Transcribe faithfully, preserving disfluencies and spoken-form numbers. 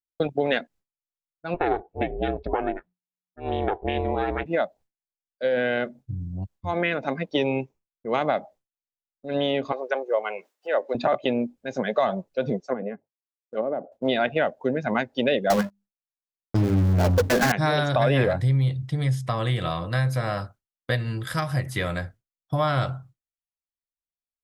คุณปุ๊กเนี่ยตั้งแต่แบบเด็กยันปัจจุบันเลยเนี่ยมันมีแบบเมนูอะไรไหมที่แบบเอออืมพ่อแม่เราทำให้กินหรือว่าแบบมันมีความทรงจำเกี่ยวกับมันที่แบบคุณชอบกินในสมัยก่อนจนถึงสมัยเนี้ยหรือว่าแบบมีอะไรที่แบบคุณไม่สามารถกินได้อีกแล้วไหมแบบเป็นอาหารถ้าที่มีสตออารี่ดีกว่าหารที่มีที่มีสตอรี่เหรอน่าจะเป็นข้าวไข่เจียวนะเพราะว่า